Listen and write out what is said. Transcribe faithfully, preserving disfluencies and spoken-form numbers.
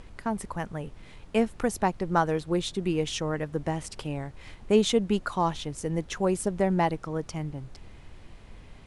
Consequently, if prospective mothers wish to be assured of the best care, they should be cautious in the choice of their medical attendant.